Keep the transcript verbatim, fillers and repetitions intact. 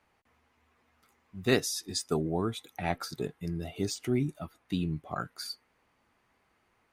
This is the worst accident in the history of theme parks.